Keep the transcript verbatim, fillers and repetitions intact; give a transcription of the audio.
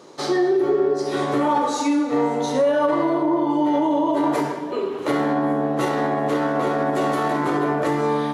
Promise you won't tell.